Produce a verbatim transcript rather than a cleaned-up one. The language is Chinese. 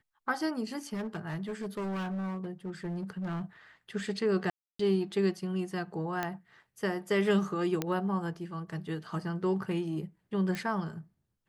而且你之前本来就是做外贸的，就是你可能就是这个感这这个经历在国外，在在任何有外贸的地方，感觉好像都可以用得上了。